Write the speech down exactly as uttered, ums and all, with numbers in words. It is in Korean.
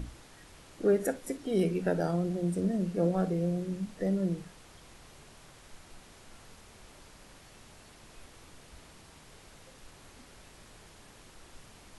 왜 짝짓기 얘기가 나오는지는 영화 내용 때문이에요.